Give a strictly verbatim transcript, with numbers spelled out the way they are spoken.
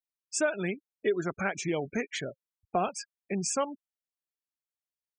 Certainly, it was a patchy old picture, but in some